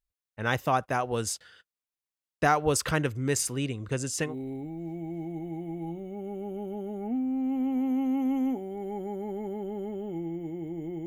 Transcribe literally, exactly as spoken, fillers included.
And I thought that was that was kind of misleading because it's saying